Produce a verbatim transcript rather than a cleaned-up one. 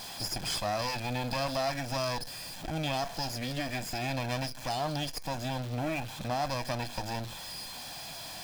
Bist du bescheuert? Wenn ihr in der Lage seid, und ihr habt das Video gesehen, dann kann nicht gar nichts passieren. Null. Nada kann nicht passieren.